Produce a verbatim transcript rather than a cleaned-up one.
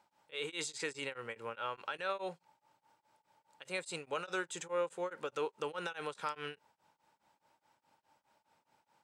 It's just because he never made one. Um, I know, I think I've seen one other tutorial for it, but the, the one that I most common,